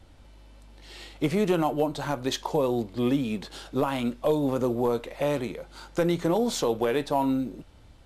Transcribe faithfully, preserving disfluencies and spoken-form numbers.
If you do not want to have this coiled lead lying over the work area, then you can also wear it on